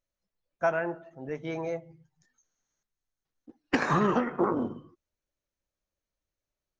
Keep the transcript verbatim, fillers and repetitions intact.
current देखेंगे